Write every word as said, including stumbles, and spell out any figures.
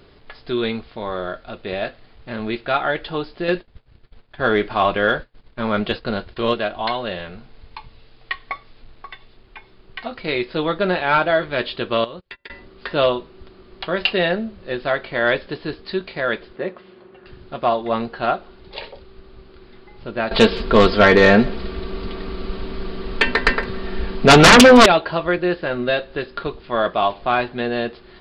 stewing for a bit. And we've got our toasted curry powder, and I'm just going to throw that all in. Okay, so we're going to add our vegetables. So first in is our carrots. This is two carrot sticks, about one cup. So that just goes right in. Now normally I'll cover this and let this cook for about five minutes.